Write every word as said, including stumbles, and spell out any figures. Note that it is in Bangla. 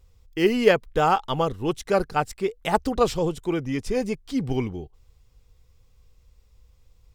এই অ্যাপটা আমার রোজকার কাজকে এতটা সহজ করে দিয়েছে যে কি বলব!